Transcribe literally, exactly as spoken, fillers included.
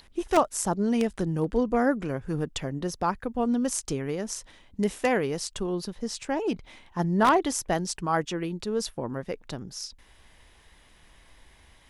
He thought suddenly of the noble burglar who had turned his back upon the mysterious, nefarious tools of his trade, and now dispensed margarine to his former victims.